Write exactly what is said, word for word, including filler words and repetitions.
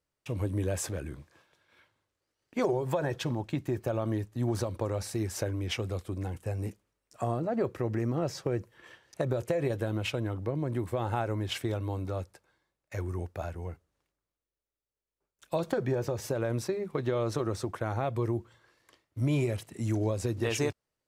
hogy mi lesz velünk. Jó, van egy csomó kitétel, amit józan paraszt észre mi is oda tudnánk tenni. A nagyobb probléma az, hogy ebbe a terjedelmes anyagban mondjuk van három és fél mondat Európáról. A többi az azt elemzi, hogy az orosz-ukrán háború miért jó az Egyesült